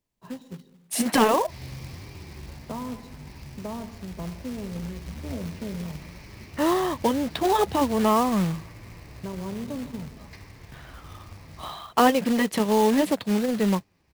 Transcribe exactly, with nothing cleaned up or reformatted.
할 수 있어. 진짜요? 나 지 나 지금 남편이랑 통화 엄청 해. 언니 통화파구나. 나 완전 통화. 아니 근데 저 회사 동생들 막